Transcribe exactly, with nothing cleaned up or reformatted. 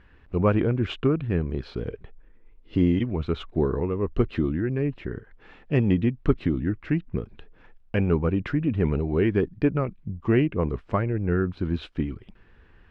Nobody understood him, he said. He was a squirrel of a peculiar nature, and needed peculiar treatment, and nobody treated him in a way that did not grate on the finer nerves of his feeling.